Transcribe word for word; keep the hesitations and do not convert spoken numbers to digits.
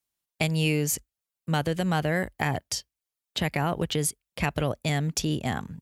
and use Mother the Mother at checkout, which is capital M T M.